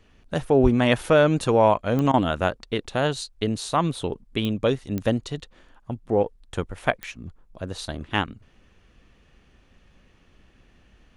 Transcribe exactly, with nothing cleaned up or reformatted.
Therefore we may affirm to our own honour that it has in some sort been both invented and brought to perfection by the same hand.